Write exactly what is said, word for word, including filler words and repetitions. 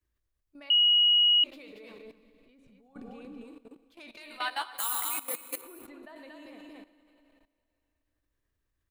मैं खेल रही हूँ इस बोर्ड गेम ਨੂੰ ਖੇਡਣ ਵਾਲਾ ਆਖਰੀ ਵਿਅਕਤੀ ਹੁਣ ਜ਼ਿੰਦਾ ਨਹੀਂ ਹੈ।